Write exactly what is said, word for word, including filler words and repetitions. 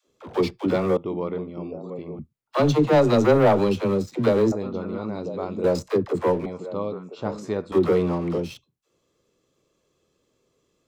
خوش بودن را دوباره می‌آموختیم. آنچه که از نظر روانشناسی برای زندانیان از بند رسته اتفاق می‌افتاد، شخصیت زدایی نام داشت.